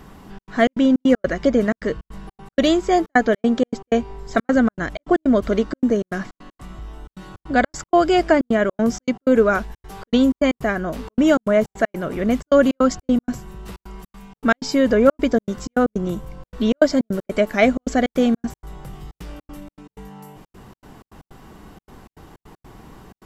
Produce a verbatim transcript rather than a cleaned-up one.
配便利用だけでなく、グリーンセンターと連携して様々なエコにも取り組んでいます。ガラス工芸館にある温水プールは、グリーンセンターのゴミを燃やす際の余熱を利用しています。毎週土曜日と日曜日に利用者に向けて開放されています。